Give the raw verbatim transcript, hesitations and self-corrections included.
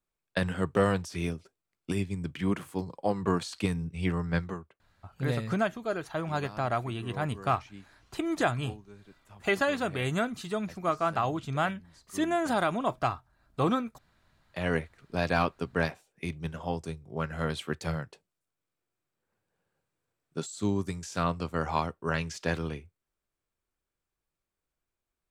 and her burns healed, leaving the beautiful umber skin he remembered. 그래서 네. 그날 휴가를 사용하겠다라고 얘기를 하니까 팀장이 회사에서 매년 지정 휴가가 나오지만 쓰는 사람은 없다. 너는 Eric let out the breath he'd been holding when hers returned. The soothing sound of her heart rang steadily.